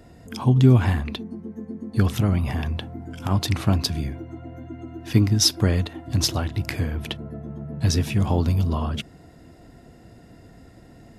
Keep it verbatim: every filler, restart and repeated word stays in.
Hold your hand, your throwing hand, out in front of you, fingers spread and slightly curved, as if you're holding a large